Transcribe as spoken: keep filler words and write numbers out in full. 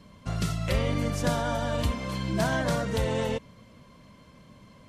Anytime, night or day.